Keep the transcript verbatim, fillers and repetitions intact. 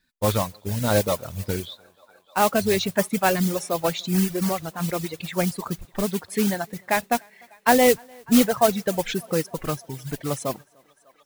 w porządku, no ale dobra, no to już... A okazuje się festiwalem losowości, niby można tam robić jakieś łańcuchy produkcyjne na tych kartach, ale nie wychodzi to, bo wszystko jest po prostu zbyt losowe.